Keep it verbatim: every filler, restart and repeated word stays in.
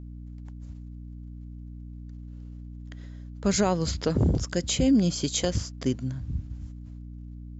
пожалуйста скачай мне сейчас стыдно